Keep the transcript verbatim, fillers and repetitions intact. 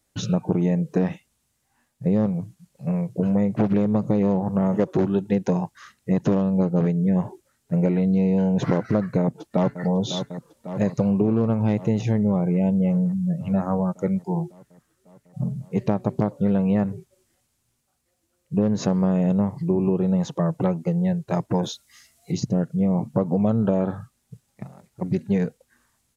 na kuryente. Ayun, hmm, kung may problema kayo na katulad nito, ito lang ang gagawin nyo. Tanggalin nyo yung spark plug cap, tapos etong dulo ng high tension wire, yan yung hinahawakan ko. Itatapat nyo lang yan doon sa may ano, dulo rin ng spark plug, ganyan. Tapos i-start nyo. Pag umandar, kabit nyo,